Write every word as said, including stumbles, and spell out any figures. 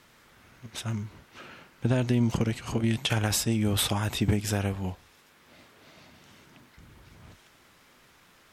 مثلا به درد این میخوره که خب یه جلسه یا ساعتی بگذره و